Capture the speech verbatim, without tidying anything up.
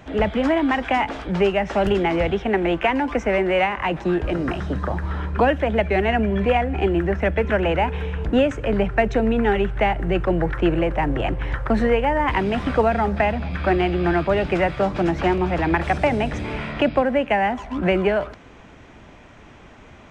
La primera marca de gasolina de origen americano que se venderá aquí en México. Gulf es la pionera mundial en la industria petrolera y es el despacho minorista de combustible también. Con su llegada a México va a romper con el monopolio que ya todos conocíamos de la marca Pemex, que por décadas vendió